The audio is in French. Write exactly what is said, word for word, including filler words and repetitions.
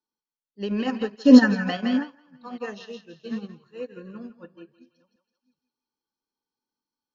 Les maires de Tiananmen ont engagé de dénombrer le nombre des victimes.